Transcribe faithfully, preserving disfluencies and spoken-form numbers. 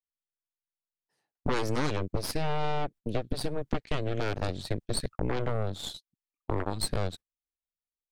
Pues no, yo empecé, yo empecé muy pequeño, la verdad, yo sí empecé como a los once, doce.